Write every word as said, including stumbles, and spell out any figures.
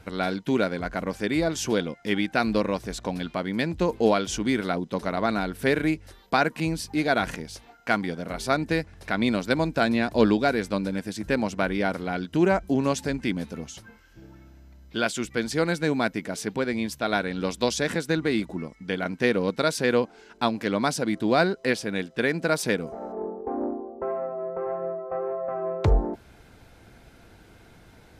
la altura de la carrocería al suelo, evitando roces con el pavimento o al subir la autocaravana al ferry, parkings y garajes, cambio de rasante, caminos de montaña o lugares donde necesitemos variar la altura unos centímetros. Las suspensiones neumáticas se pueden instalar en los dos ejes del vehículo, delantero o trasero, aunque lo más habitual es en el tren trasero.